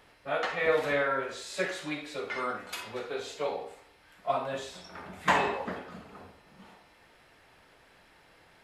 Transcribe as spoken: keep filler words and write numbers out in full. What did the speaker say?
That tail there is six weeks of burning with this stove on this fuel.